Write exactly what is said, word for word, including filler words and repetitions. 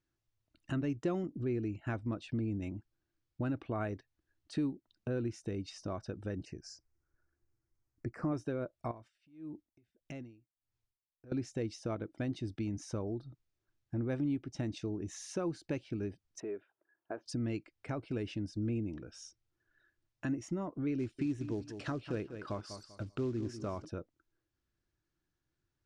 And they don't really have much meaning when applied to early stage startup ventures, because there are few, if any, early stage startup ventures being sold, and revenue potential is so speculative as to make calculations meaningless. And it's not really feasible to calculate the cost of building a startup